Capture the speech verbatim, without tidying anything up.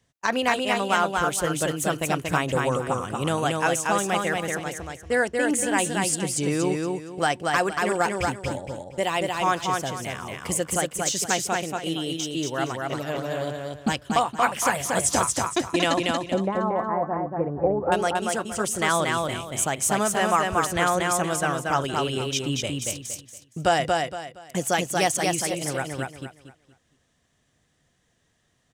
I mean, I mean, I am a loud, loud person, person, but it's something, something I'm trying, I'm trying to work, work on. on. You know, like, you know, I was telling my therapist, my therapist like, there are there things, things that I used to do, like, like I would interrupt, interrupt people, people that I'm that conscious, conscious of now. Because it's like, it's just my fucking A D H D where I'm like, like, oh, I'm excited, let's stop, stop, you know? And now, as I'm getting older, I'm like, these are personality things. Like, some of them are personality, some of them are probably A D H D based. But it's like, yes, I used to interrupt people.